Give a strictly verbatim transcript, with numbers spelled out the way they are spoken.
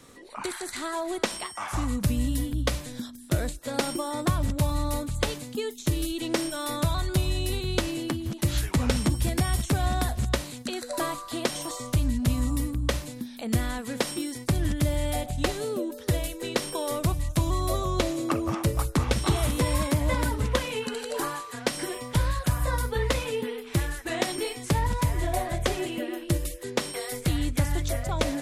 This is how it's got to be. First of all, I won't take you cheating on me. And who can I trust if I can't trust in you? And I refuse to let you play me for a fool. Yeah, yeah. That we could possibly spend eternity. See, that's what you told me.